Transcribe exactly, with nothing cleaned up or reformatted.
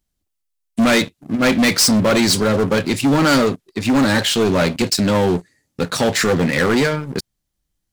might might make some buddies, whatever. But if you wanna if you wanna actually like get to know the culture of an area,